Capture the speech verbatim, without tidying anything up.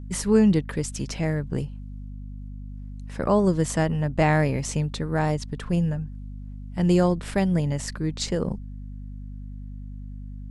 This wounded Christie terribly, for all of a sudden a barrier seemed to rise between them, and the old friendliness grew chilled.